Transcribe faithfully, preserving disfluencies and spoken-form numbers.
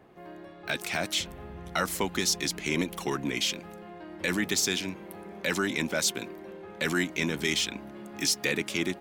At Catch, our focus is payment coordination. Every decision, every investment, every innovation is dedicated